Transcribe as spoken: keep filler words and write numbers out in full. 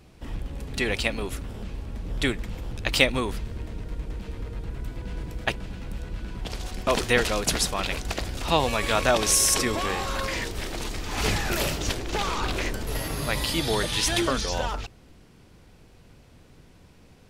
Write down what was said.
Dude, I can't move. Dude, I can't move. I... Oh, there we go, it's responding. Oh my god, that was stupid. My keyboard just turned off.